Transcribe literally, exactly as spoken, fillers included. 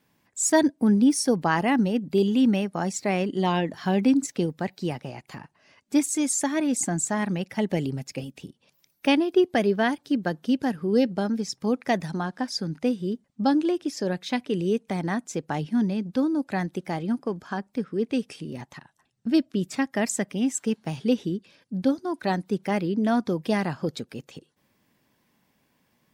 सन उन्नीस सौ बारह में दिल्ली में वाइसराय लॉर्ड हर्डिंज के ऊपर किया गया था, जिससे सारे संसार में खलबली मच गई थी। कैनेडी परिवार की बग्घी पर हुए बम विस्फोट का धमाका सुनते ही बंगले की सुरक्षा के लिए तैनात सिपाहियों ने दोनों क्रांतिकारियों को भागते हुए देख लिया था। वे पीछा कर सकें इसके पहले ही दोनों क्रांतिकारी नौ दो ग्यारह हो चुके थे।